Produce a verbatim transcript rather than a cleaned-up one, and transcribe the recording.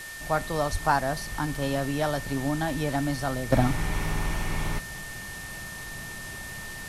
Quarto dels pares, en què hi havia la tribuna i era més alegre.